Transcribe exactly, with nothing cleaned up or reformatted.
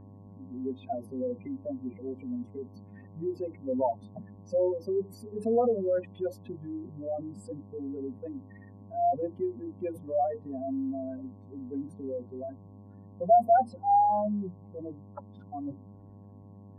which has the P twenty Ultraman scripts using the logs. So so it's it's a lot of work just to do one simple little thing. Uh, but it gives, it gives variety and uh, it, it brings the world to life. So that's that. I'm gonna kind of